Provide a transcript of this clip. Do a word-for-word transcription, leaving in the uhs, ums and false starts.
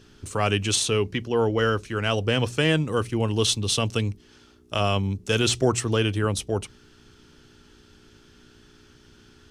Friday, just so people are aware if you're an Alabama fan or if you want to listen to something um, that is sports related here on Sports.